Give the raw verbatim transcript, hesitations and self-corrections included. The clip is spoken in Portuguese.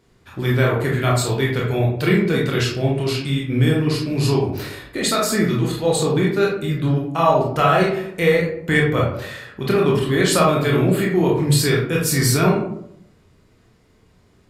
Lidera o Campeonato Saudita com trinta e três pontos e menos um jogo. Quem está de saída do futebol saudita e do Al-Tai é Pepa. O treinador português está a manter um, ficou a conhecer a decisão